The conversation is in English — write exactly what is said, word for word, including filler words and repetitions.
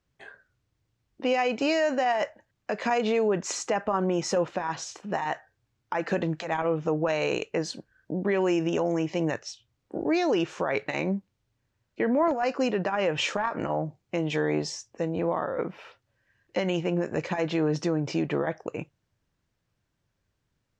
The idea that a kaiju would step on me so fast that I couldn't get out of the way is really the only thing that's really frightening. You're more likely to die of shrapnel injuries than you are of anything that the kaiju is doing to you directly.